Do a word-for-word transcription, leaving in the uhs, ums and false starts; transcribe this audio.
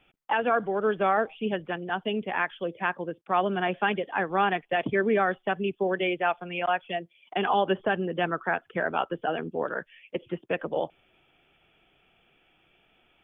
as our borders are, she has done nothing to actually tackle this problem. And I find it ironic that here we are seventy-four days out from the election, and all of a sudden the Democrats care about the southern border. It's despicable.